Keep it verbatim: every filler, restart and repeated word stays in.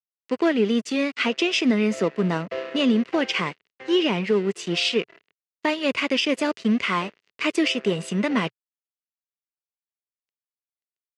不过吕丽君还真是能人所不能，面临破产依然若无其事。翻阅她的社交平台，她就是典型的马